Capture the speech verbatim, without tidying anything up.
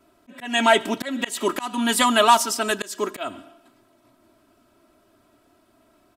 că ne mai putem descurca, Dumnezeu ne lasă să ne descurcăm.